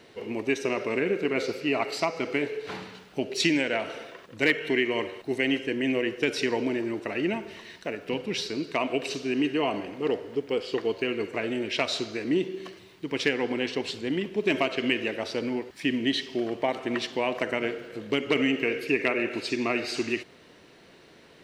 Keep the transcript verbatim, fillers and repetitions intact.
Modesta mea părere, trebuia să fie axată pe obținerea drepturilor cuvenite minorității române din Ucraina, care totuși sunt cam opt sute de mii de oameni. Mă rog, după socotelile ucrainene șase sute de mii, după ce românești opt sute de mii, putem face media ca să nu fim nici cu o parte, nici cu alta, care bănuim că fiecare e puțin mai subiect.